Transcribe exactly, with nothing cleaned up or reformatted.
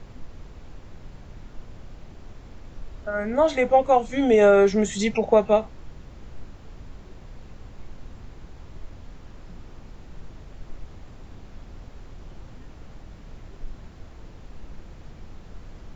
Euh, non, je l'ai pas encore vu, mais euh, je me suis dit pourquoi pas.